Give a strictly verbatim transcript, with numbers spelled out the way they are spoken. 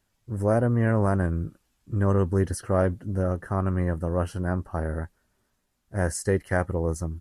Vladimir Lenin notably described the economy of the Russian Empire as state capitalism.